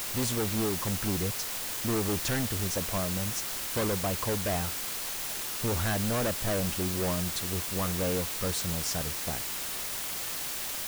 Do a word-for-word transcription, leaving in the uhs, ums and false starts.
This review completed, Lou returned to his apartment, followed by Colbert, who had not apparently warmed with one ray of personal satisfaction.